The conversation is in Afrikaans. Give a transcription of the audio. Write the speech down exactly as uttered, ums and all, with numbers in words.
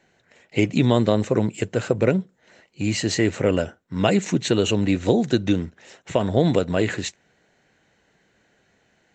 Het iemand dan vir hom ete gebring? Jesus sê vir hulle, my voedsel is om die wil te doen van hom wat my gestuur